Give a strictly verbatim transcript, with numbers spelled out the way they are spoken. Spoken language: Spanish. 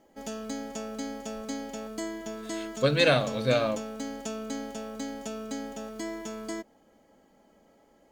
Pues mira, o sea,